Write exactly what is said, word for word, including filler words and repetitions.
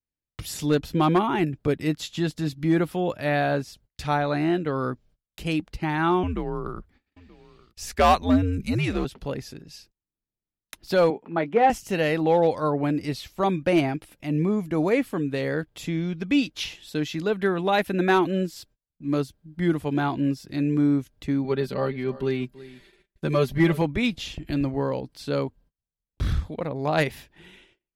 slips my mind, but it's just as beautiful as Thailand or Cape Town or Scotland, any of those places. So my guest today, Laurel Irwin, is from Banff and moved away from there to the beach. So she lived her life in the mountains, most beautiful mountains, and moved to what is arguably the most beautiful beach in the world. So what a life.